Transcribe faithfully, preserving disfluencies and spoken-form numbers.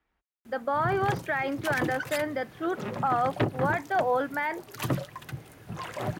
The boy was trying to understand the truth of what the old man